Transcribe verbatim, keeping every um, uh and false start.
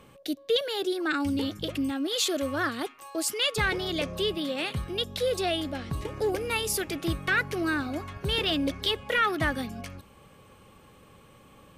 कित्ती मेरी माऊ ने एक नवी शुरुआत उसने जानी लती दी है निक्की जही बात ऊ नहीं सुटदी ता तू आओ मेरे निक्के भराऊ दा गन।